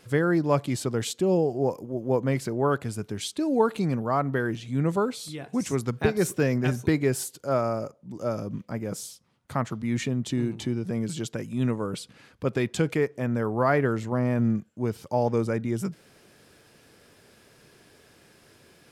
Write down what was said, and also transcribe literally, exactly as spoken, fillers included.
very lucky. So they're still, what, what makes it work is that they're still working in Roddenberry's universe, yes. which was the biggest Absolutely. thing, his Absolutely. biggest, uh, um, I guess, contribution to, mm. to the thing is just that universe. But they took it and their writers ran with all those ideas that